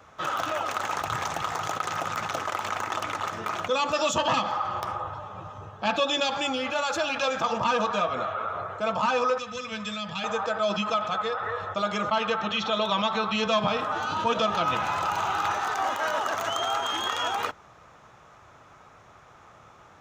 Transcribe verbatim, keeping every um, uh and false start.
তাহলে আপনার তো স্বভাব, এতদিন আপনি লিডার আছেন, লিডারই থাকুন, ভাই হতে হবে না। কেন ভাই হলে তো বলবেন যে না ভাইদের তো একটা অধিকার থাকে, তাহলে গ্রেফাইডে পঁচিশটা লোক আমাকেও দিয়ে দাও ভাই, ওই দরকার নেই।